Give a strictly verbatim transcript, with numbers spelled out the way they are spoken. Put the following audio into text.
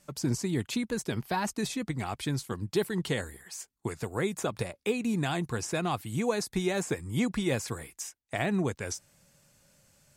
and see your cheapest and fastest shipping options from different carriers with rates up to eighty-nine percent off U S P S and U P S rates. And with this